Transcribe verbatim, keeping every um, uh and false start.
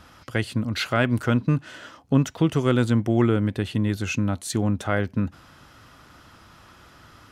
sprechen und schreiben könnten und kulturelle Symbole mit der chinesischen Nation teilten.